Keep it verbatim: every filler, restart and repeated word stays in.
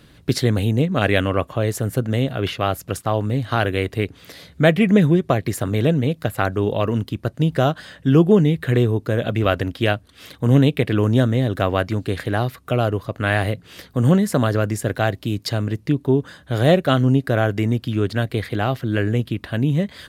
पिछले महीने मारियानो रखॉय संसद में अविश्वास प्रस्ताव में हार गए थे। मैड्रिड में हुए पार्टी सम्मेलन में कसाडो और उनकी पत्नी का लोगों ने खड़े होकर अभिवादन किया। उन्होंने कैटेलोनिया में अलगाववादियों के खिलाफ कड़ा रुख अपनाया है। उन्होंने समाजवादी सरकार की इच्छा मृत्यु को गैर कानूनी करार देने की योजना के खिलाफ लड़ने की ठानी है